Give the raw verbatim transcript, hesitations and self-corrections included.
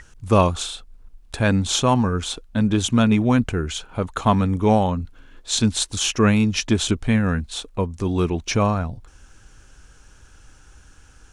Thus, ten summers and as many winters have come and gone since the strange disappearance of the little child.